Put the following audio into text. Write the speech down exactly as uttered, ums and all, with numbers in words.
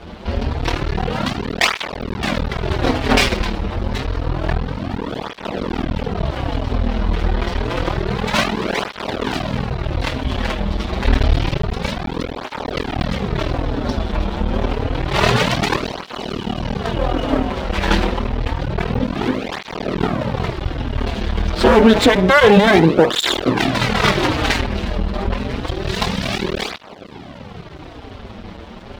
So we'll check the earlier inputs.